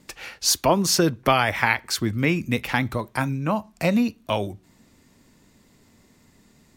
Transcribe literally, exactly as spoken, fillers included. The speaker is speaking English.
Sponsored by Hacks with me, Nick Hancock, and not any old